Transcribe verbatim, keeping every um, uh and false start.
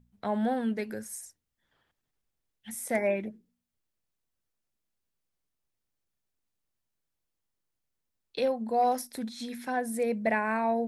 Almôndegas? Sério. Eu gosto de fazer brau.